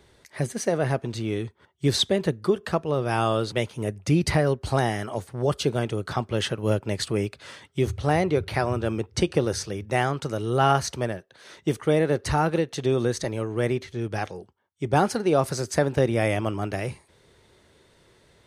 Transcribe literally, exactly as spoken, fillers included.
Has this ever happened to you? You've spent a good couple of hours making a detailed plan of what you're going to accomplish at work next week. You've planned your calendar meticulously down to the last minute. You've created a targeted to-do list and you're ready to do battle. You bounce into the office at seven thirty a.m. on Monday.